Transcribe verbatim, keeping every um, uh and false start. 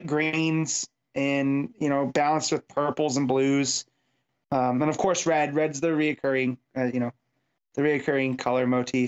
greens and, you know, balanced with purples and blues. Um, and of course, red. Red's the reoccurring, uh, you know, the reoccurring color motif.